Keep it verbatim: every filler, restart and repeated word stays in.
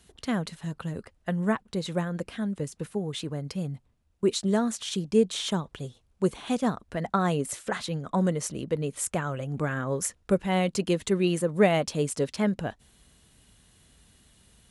stepped out of her cloak and wrapped it around the canvas before she went in, which last she did sharply, with head up and eyes flashing ominously beneath scowling brows, prepared to give Therese a rare taste of temper.